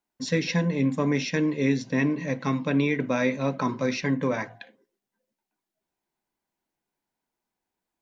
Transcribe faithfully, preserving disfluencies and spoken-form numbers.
Transition information is then accompanied by a compulsion to act.